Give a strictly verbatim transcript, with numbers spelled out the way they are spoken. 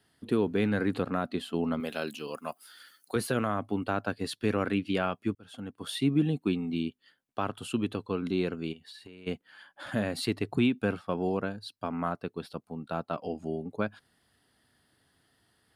Tutti o ben ritornati su una mela al giorno. Questa è una puntata che spero arrivi a più persone possibili, quindi parto subito col dirvi: se, eh, siete qui, per favore spammate questa puntata ovunque.